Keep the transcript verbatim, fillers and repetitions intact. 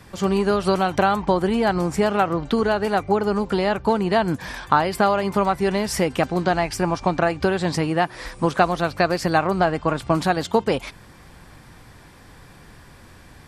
Estados Unidos, Donald Trump podría anunciar la ruptura del acuerdo nuclear con Irán. A esta hora, informaciones eh, que apuntan a extremos contradictorios. Enseguida buscamos las claves en la ronda de corresponsales COPE.